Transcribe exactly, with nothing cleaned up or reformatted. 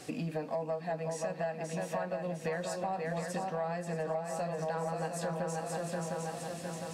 Even, although having said that, if you find a little bare spot, once it dries and it all settles down on that surface,